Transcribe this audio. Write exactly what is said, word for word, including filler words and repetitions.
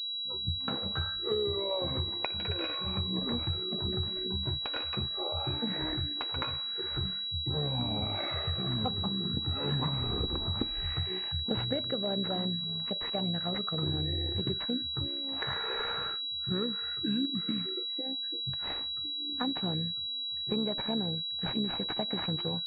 Muss spät geworden sein. Ich hab dich gar nicht nach Hause kommen hören. Wie geht's ihm? Hm? Ihm? Anton. Wegen der Trennung. Dass ihn es jetzt weg ist und so.